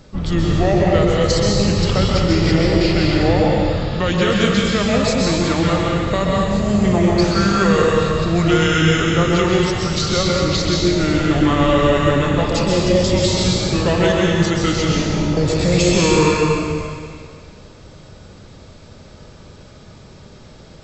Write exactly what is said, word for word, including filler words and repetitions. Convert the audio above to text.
de voir la façon qu'ils traitent les gens chez moi. Bah, il y a des différences, mais il n'y en a pas beaucoup non plus. Euh, pour les, la violence policière, je sais qu'il y en a, il y en a partout en France aussi, pareil comme aux États-Unis. En France, euh,